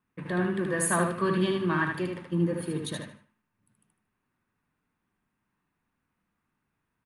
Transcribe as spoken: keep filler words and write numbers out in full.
return to the South Korean market in the future.